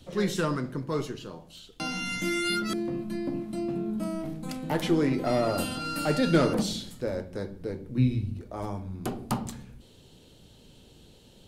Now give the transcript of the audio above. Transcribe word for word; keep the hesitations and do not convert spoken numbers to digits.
Please, gentlemen, compose yourselves. Actually, uh, I did notice that, that, that we, um,